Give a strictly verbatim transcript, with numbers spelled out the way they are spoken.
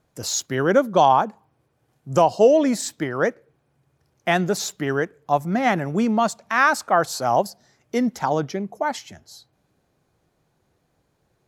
the Spirit of God, the Holy Spirit, and the spirit of man. And we must ask ourselves intelligent questions.